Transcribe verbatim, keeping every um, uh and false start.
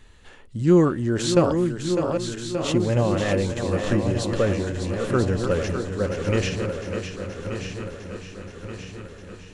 You're yourself, yourself, she went on, adding to her previous pleasure the further pleasure of recognition.